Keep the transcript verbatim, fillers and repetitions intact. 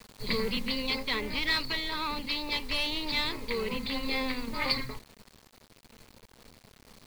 गोरी दियां झांजरां बलाउंदियां गईयां गोरी दियां